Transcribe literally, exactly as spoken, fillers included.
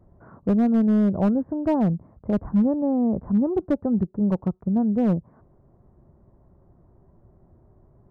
왜냐면은 어느 순간 제가 작년에 작년부터 좀 느낀 것 같긴 한데